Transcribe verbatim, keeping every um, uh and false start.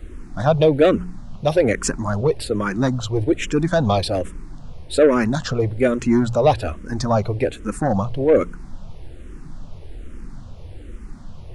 I had no gun, nothing except my wits and my legs with which to defend myself, so I naturally began to use the latter until I could get the former to work.